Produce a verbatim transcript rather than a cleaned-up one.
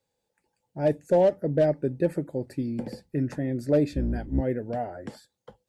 I thought about the difficulties in translation that might arise.